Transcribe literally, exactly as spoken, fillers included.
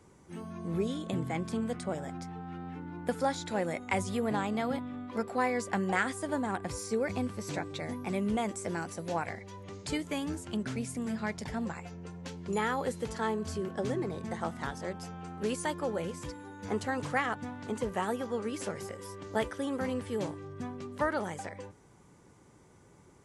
Reinventing the toilet. The flush toilet, as you and I know it, requires a massive amount of sewer infrastructure and immense amounts of water. Two things increasingly hard to come by. Now is the time to eliminate the health hazards, recycle waste, and turn crap into valuable resources like clean burning fuel, fertilizer,